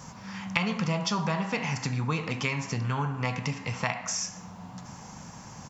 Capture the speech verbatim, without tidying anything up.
Any potential benefit has to be weighed against the known negative effects.